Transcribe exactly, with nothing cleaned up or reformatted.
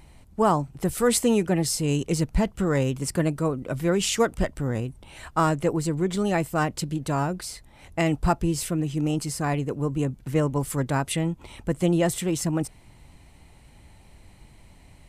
Well, the first thing you're going to see is a pet parade that's going to go, a very short pet parade uh, that was originally, I thought, to be dogs and puppies from the Humane Society that will be available for adoption. But then yesterday someone